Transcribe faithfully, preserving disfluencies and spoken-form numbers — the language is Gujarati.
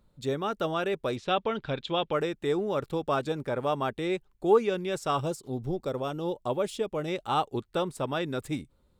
જેમાં તમારે પૈસા પણ ખર્ચવા પડે તેવું અર્થોપાર્જન કરવા માટે કોઈ અન્ય સાહસ ઊભું કરવાનો અવશ્યપણે આ ઉત્તમ સમય નથી.